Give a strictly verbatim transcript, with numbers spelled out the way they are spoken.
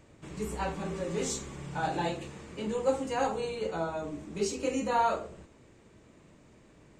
disadvantages. Uh, like in Durga Puja, we um, basically the